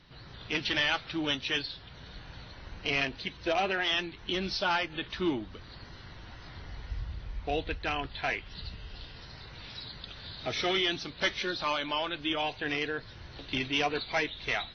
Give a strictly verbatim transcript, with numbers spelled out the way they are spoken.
inch and a half, two inches, and keep the other end inside the tube. Bolt it down tight. I'll show you in some pictures how I mounted the alternator to the other pipe cap.